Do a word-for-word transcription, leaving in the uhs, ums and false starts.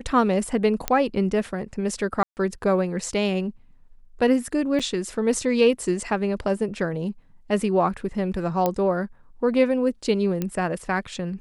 Thomas had been quite indifferent to Mister Crawford's going or staying, but his good wishes for Mister Yates's having a pleasant journey, as he walked with him to the hall door, were given with genuine satisfaction.